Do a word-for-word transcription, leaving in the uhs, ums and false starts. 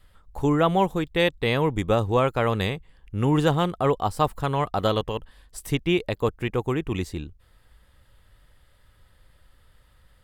খুৰ্ৰামৰ সৈতে তেওঁৰ বিবাহ হোৱাৰ কাৰণে নুৰ জাহান আৰু আছাফ খানৰ আদালতত স্থিতি একত্ৰিত কৰি তুলিছিল।